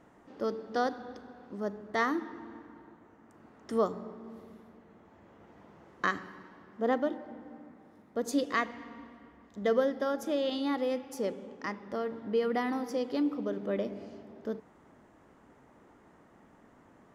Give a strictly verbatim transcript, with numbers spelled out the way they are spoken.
તો તત વત્તા ત્વ આ બરાબર. પછી આ ડબલ ત છે એ અહીંયા રહે જ છે. આ ત બેવડાણો છે કેમ ખબર પડે? તો